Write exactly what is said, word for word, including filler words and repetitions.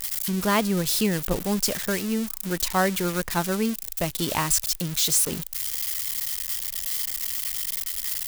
I'm glad you are here, but won't it hurt you, retard your recovery? Becky asked anxiously.